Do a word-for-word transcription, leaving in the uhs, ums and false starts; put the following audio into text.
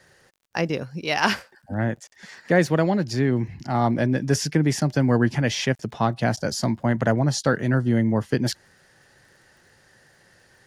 I do. Yeah. All right. Guys, what I want to do, um, and this is going to be something where we kind of shift the podcast at some point, but I want to start interviewing more fitness